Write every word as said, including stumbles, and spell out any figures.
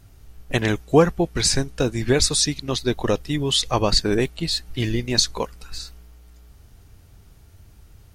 En el cuerpo presenta diversos signos decorativos a base de X y líneas cortas.